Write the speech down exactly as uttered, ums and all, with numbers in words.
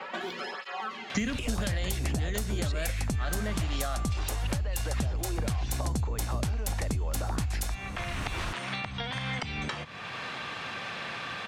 திருப்புகழை எழுதியவர் அருணகிரியார். Fedezze fel újra, pakolj a örömteli oldalt.